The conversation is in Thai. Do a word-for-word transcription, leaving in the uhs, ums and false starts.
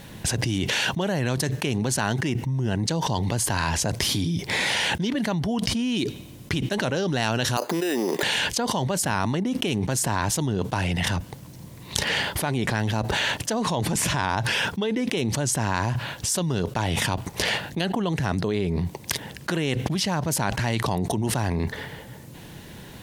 สักทีเมื่อไหร่เราจะเก่งภาษาอังกฤษเหมือนเจ้าของภาษาสักทีนี่เป็นคำพูดที่ผิดตั้งแต่เริ่มแล้วนะครับหนึ่งเจ้าของภาษาไม่ได้เก่งภาษาเสมอไปนะครับฟังอีกครั้งครับเจ้าของภาษาไม่ได้เก่งภาษาเสมอไปครับงั้นคุณลองถามตัวเองเกรดวิชาภาษาไทยของคุณผู้ฟัง